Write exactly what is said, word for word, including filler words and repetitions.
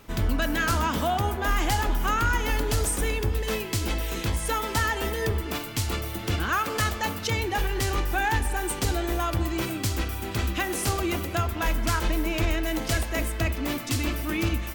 But now I hold my head up high and you see me, somebody new. I'm not that chained up little person still in love with you. And so you felt like dropping in and just expect me to be free.